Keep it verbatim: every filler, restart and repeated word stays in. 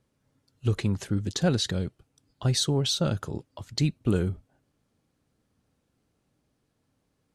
Looking through the telescope, I saw a circle of deep blue.